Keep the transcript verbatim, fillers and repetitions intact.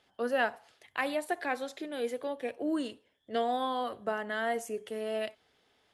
O sea, hay hasta casos que uno dice como que, uy, no van a decir que